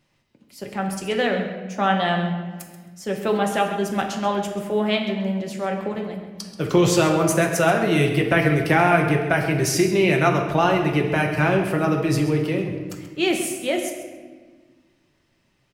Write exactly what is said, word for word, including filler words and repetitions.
sort of comes together, and try and um, sort of fill myself with as much knowledge beforehand and then just ride accordingly. Of course, uh, once that's over, you get back in the car, get back into Sydney, another plane to get back home for another busy weekend. Yes, yes.